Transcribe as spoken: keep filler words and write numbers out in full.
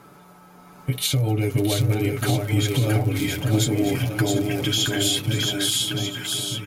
It sold over one million copies globally and was awarded gold disc status.